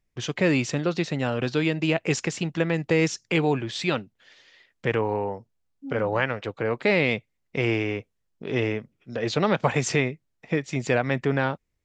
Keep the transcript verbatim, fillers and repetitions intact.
Eso que dicen los diseñadores de hoy en día es que simplemente es evolución. Pero, pero Mm. bueno, yo creo que eh, eh, eso no me parece, eh, sinceramente, una